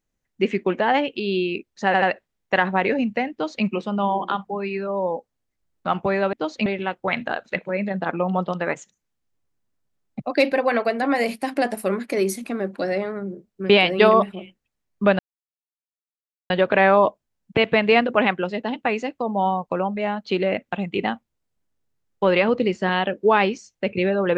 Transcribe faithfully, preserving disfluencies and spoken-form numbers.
dificultades y, o sea, tras varios intentos, incluso no han podido, no han podido abrir la cuenta después de intentarlo un montón de veces. Ok, pero bueno, cuéntame de estas plataformas que dices que me pueden, me Bien, pueden ir yo, mejor. bueno, yo creo, dependiendo, por ejemplo, si estás en países como Colombia, Chile, Argentina, podrías utilizar Wise, se escribe